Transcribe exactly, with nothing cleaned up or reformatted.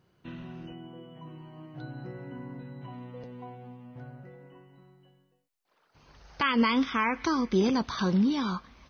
大男孩告别了朋友，